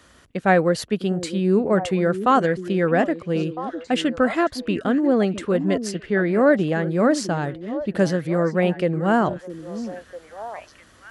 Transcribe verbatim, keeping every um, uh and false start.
If I were speaking to you or to your father theoretically, I should perhaps be unwilling to admit superiority on your side because of your rank and wealth.